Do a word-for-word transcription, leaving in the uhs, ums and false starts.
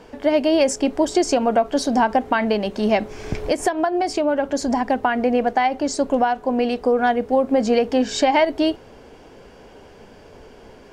रह गई है, इसकी पुष्टि सीएमओ डॉक्टर सुधाकर पांडे ने की है। इस संबंध में सीएमओ डॉक्टर सुधाकर पांडे ने बताया कि शुक्रवार को मिली कोरोना रिपोर्ट में जिले के शहर की